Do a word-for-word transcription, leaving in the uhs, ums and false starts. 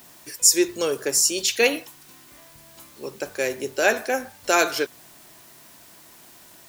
цветной косичкой. Вот такая деталька. Также